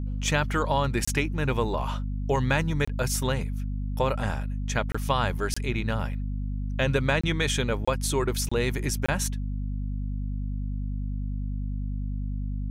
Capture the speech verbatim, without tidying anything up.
Chapter on the Statement of Allah, or Manumit a Slave, Quran, chapter five, verse eighty-nine. And the manumission of what sort of slave is best?